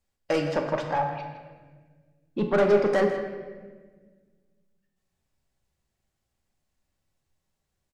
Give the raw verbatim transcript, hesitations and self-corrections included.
e insoportable. ¿Y por allá qué tal?